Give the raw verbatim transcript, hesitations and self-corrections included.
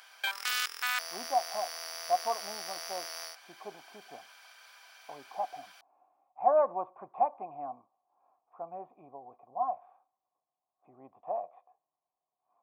Read that text. That's what it means when it says he couldn't keep him, or he kept him. Herod was protecting him from his evil, wicked wife. If you read the text.